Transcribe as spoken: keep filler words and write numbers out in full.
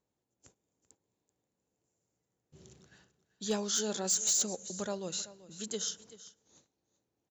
я уже раз все убралось видишь